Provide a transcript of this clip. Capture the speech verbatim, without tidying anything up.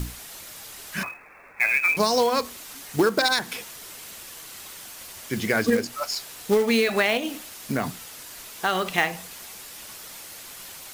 Follow up. We're back. Did you guys were, miss us? Were we away? No. Oh, okay.